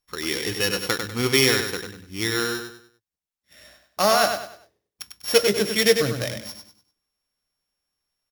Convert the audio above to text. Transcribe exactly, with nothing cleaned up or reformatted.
for you? Is it a certain movie or a certain year? Uh, so it's a few different things.